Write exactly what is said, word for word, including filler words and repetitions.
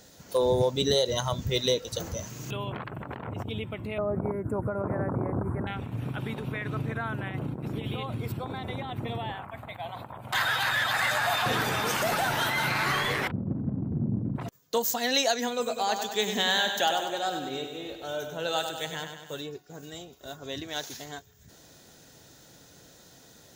तो वो भी ले रहे हैं, हम फिर लेके चलते हैं। लो इसके लिए पट्टे और ये चोकर वगैरह दिए, ठीक है ना। अभी दोपहर को फिर आना है, इसके लिए तो इसको मैंने याद करवाया पट्टे का ना। तो फाइनली अभी हम लोग आ चुके हैं, चारा वगैरह लेके घर आ चुके हैं, सॉरी घर नहीं हवेली में आ चुके हैं।